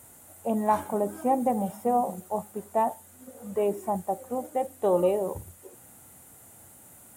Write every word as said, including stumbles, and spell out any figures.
en la colección del Museo Hospital de Santa Cruz de Toledo.